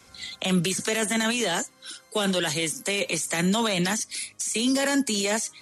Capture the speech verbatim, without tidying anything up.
en vísperas de Navidad, cuando la gente está en novenas, sin garantías,